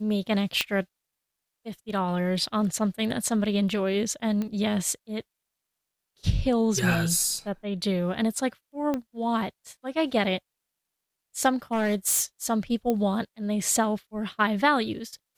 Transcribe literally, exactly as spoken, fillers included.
make an extra fifty dollars on something that somebody enjoys. And yes, it kills yes. me that they do. And it's like, for what? Like, I get it. Some cards, some people want, and they sell for high values.